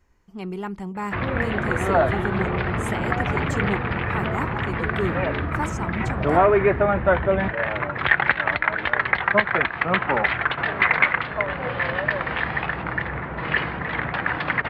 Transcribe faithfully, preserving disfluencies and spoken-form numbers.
Ngày mười lăm tháng ba, kênh Thời sự vê vê một sẽ thực hiện chuyên mục hỏi đáp về bầu cử, phát sóng trong các